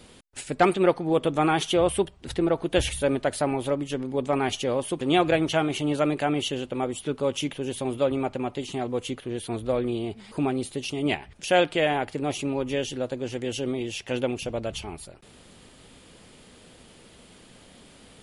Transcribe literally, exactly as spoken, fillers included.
W tamtym roku było to dwanaście osób, w tym roku też chcemy tak samo zrobić, żeby było dwanaście osób. Nie ograniczamy się, nie zamykamy się, że to ma być tylko ci, którzy są zdolni matematycznie albo ci, którzy są zdolni humanistycznie. Nie. Wszelkie aktywności młodzieży, dlatego że wierzymy, iż każdemu trzeba dać szansę.